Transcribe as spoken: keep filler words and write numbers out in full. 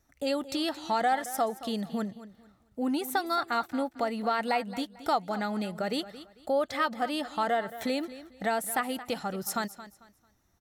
एउटी हरर शौकिन हुन्, उनीसँग आफ्नो परिवारलाई दिक्क बनाउने गरी कोठाभरि हरर फिल्म र साहित्यहरू छन्।